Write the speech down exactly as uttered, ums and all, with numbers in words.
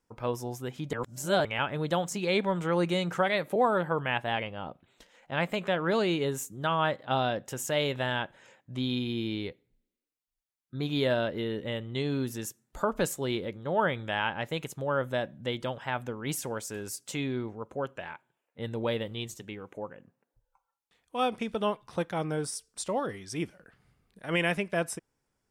proposals that he did out, and we don't see Abrams really getting credit for her math adding up. And I think that really is not uh, to say that the media is, and news is purposely ignoring that. I think it's more of that they don't have the resources to report that in the way that needs to be reported. Well, people don't click on those stories either. I mean, I think that's